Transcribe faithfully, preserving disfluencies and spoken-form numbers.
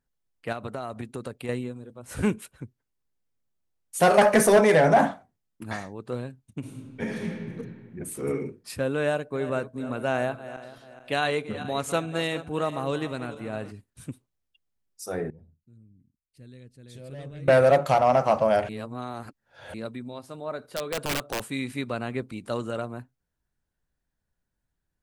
क्या पता, अभी तो तकिया ही है मेरे पास। सर रख के सो नहीं रहे हो ना? हाँ वो तो है। यस। चलो यार, कोई बात नहीं, मजा आया। क्या एक मौसम ने पूरा माहौल ही बना दिया आज। सही है। हम्म, चलेगा चलेगा, चलो भाई। मैं जरा खाना वाना खाता हूँ यार। ये हाँ, ये अभी मौसम और अच्छा हो गया, थोड़ा कॉफी वीफी बना के पीता हूँ जरा मैं।